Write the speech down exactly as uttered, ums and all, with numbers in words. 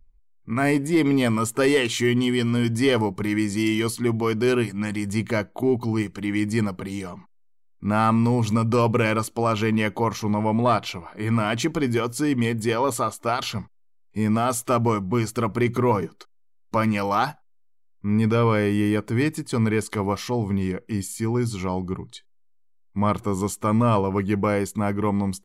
Найди мне настоящую невинную деву, привези ее с любой дыры, наряди как куклу и приведи на прием. Нам нужно доброе расположение Коршунова-младшего, иначе придется иметь дело со старшим, и нас с тобой быстро прикроют. Поняла?» Не давая ей ответить, он резко вошел в нее и силой сжал грудь. Марта застонала, выгибаясь на огромном